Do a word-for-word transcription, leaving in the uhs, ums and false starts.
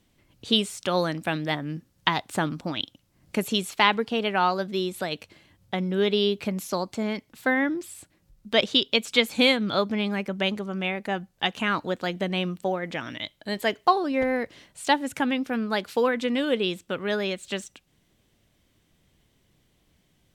he's stolen from them at some point. Because he's fabricated all of these, like, annuity consultant firms. But he it's just him opening, like, a Bank of America account with, like, the name Forge on it. And it's like, oh, your stuff is coming from, like, Forge annuities. But really, it's just